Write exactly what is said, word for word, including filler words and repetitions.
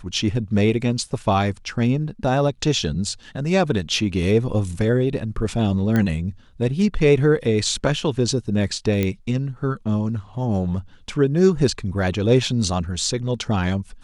which she had made against the five trained dialecticians and the evidence she gave of varied and profound learning, that he paid her a special visit the next day in her own home to renew his congratulations on her signal triumph